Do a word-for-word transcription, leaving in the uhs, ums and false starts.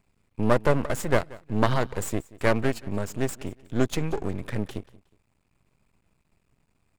ꯃꯇꯝ ꯑꯁꯤꯗ ꯃꯍꯥꯛ ꯑꯁꯤ ꯀꯦꯝꯕ꯭ꯔꯤꯖ ꯃꯖꯂꯤꯁꯀꯤ ꯂꯨꯆꯤꯡꯕ ꯑꯣꯏꯅ ꯈꯟꯈꯤ꯫